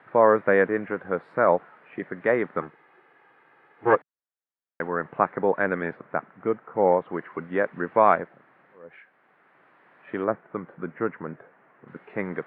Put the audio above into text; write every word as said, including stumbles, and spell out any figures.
As far as they had injured herself, she forgave them. But they were implacable enemies of that good cause which would yet revive and flourish. She left them to the judgment of the King of